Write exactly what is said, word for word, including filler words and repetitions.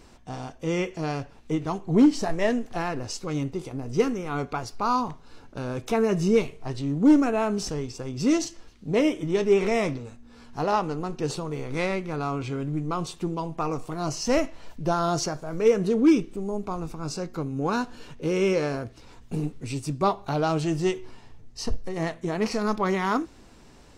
Euh, et, euh, et donc, oui, ça mène à la citoyenneté canadienne et à un passeport euh, canadien. Elle dit, oui, madame, ça, ça existe, mais il y a des règles. Alors, elle me demande quelles sont les règles. Alors, je lui demande si tout le monde parle français dans sa famille. Elle me dit, oui, tout le monde parle français comme moi. Et euh, j'ai dit, bon, alors j'ai dit, il y a un excellent programme.